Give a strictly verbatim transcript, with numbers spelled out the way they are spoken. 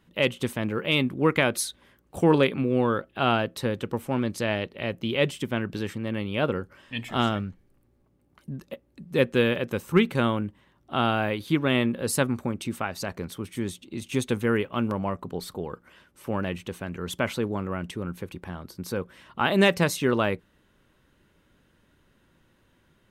edge defender, and workouts correlate more uh, to, to performance at, at the edge defender position than any other. Interesting. Um, at the at the three cone, uh, he ran a seven point two five seconds, which is is just a very unremarkable score for an edge defender, especially one around two hundred fifty pounds. And so uh, in that test, you're like,